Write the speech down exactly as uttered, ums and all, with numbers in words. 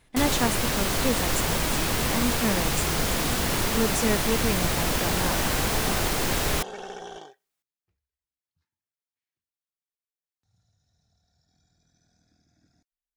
and I trust the court of His Excellency and Her Excellency will observe the agreement I have drawn up.